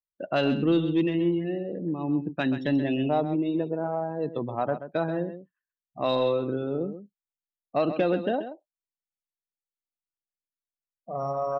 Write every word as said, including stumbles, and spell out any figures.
Elbrus भी नहीं है, माउंट कंचनजंगा भी नहीं लग रहा है, तो भारत का है। और और क्या बचा?